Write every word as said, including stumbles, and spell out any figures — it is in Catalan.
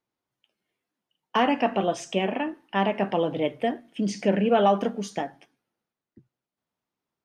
Ara cap a l'esquerra, ara cap a la dreta, fins que arriba a l'altre costat.